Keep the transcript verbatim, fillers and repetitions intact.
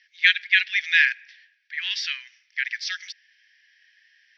You gotta, you gotta believe in that. But you also, you gotta get circumcised.